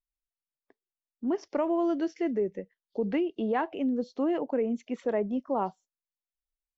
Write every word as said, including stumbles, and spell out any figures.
Ми спробували дослідити, куди і як інвестує український середній клас.